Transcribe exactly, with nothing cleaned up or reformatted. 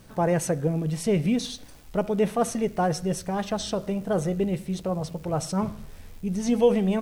para essa gama de serviços, para poder facilitar esse descarte, acho que só tem que trazer benefícios para a nossa população e desenvolvimento